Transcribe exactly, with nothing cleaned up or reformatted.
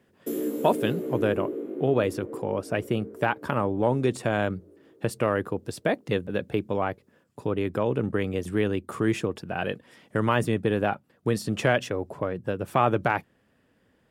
Often, although not always, of course, I think that kind of longer-term historical perspective that people like Claudia Goldin bring is really crucial to that. It, it reminds me a bit of that Winston Churchill quote, that the farther back